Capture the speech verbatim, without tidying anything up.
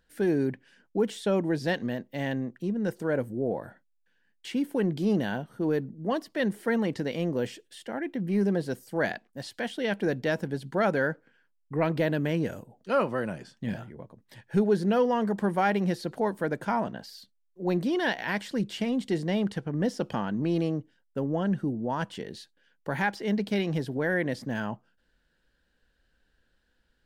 food, which sowed resentment and even the threat of war. Chief Wingina, who had once been friendly to the English, started to view them as a threat, especially after the death of his brother, Granganameo. Oh, very nice. Yeah, yeah, you're welcome. Who was no longer providing his support for the colonists. Wingina actually changed his name to Pamissapon, meaning the one who watches, perhaps indicating his wariness now.